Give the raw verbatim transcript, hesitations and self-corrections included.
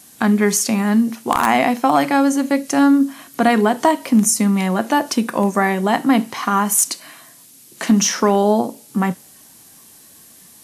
understand why I felt like I was a victim, but I let that consume me. I let that take over. I let my past control my